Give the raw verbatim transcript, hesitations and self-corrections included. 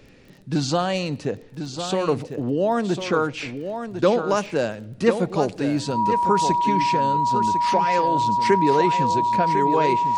designed to designed sort of to warn the church, warn the don't church, let the difficulties let the and the persecutions and the trials and tribulations that come your way